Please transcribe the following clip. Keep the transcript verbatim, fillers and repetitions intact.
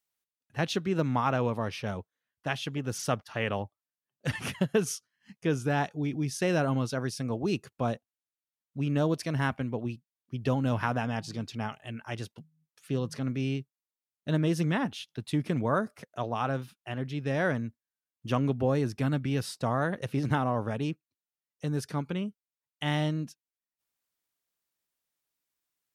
That should be the motto of our show. That should be the subtitle, because because that we, we say that almost every single week, but we know what's going to happen, but we, we don't know how that match is going to turn out. And I just feel it's going to be an amazing match. The two can work, a lot of energy there, and Jungle Boy is going to be a star if he's not already in this company. And